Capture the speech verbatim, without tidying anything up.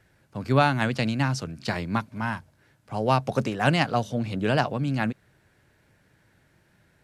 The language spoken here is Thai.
ผมคิดว่างานวิจัยนี้น่าสนใจมากๆเพราะว่าปกติแล้วเนี่ยเราคงเห็นอยู่แล้วแหละว่ามีงาน